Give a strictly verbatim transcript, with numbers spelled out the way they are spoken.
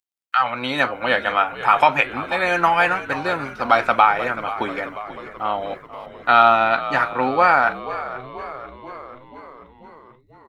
อ้าววันนี้เนี่ยผมก็อยากจะมาถามความเห็นเล็กๆน้อยๆเนาะเป็นเรื่องสบายๆที่เรามาคุยกันเอาเอ่ออยากรู้ว่า